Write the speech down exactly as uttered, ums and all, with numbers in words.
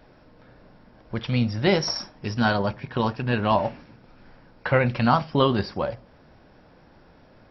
which means this is not electrically connected at all. Current cannot flow this way.